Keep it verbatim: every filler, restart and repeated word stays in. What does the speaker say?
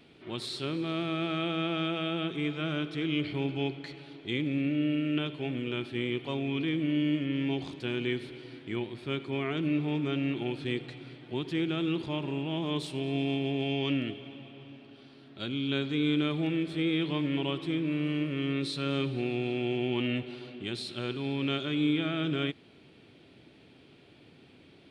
والسماء ذات الحبك إنكم لفي قول مختلف يؤفك عنه من أفك قتل الخراصون الذين هم في غمرة ساهون يسألون أيان